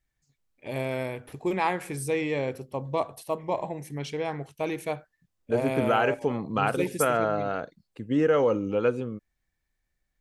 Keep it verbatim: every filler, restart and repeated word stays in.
آه، تكون عارف ازاي تطبق تطبقهم في مشاريع مختلفة. لازم تبقى آه، عارفهم وازاي معرفة تستفاد منهم. كبيرة، ولا لازم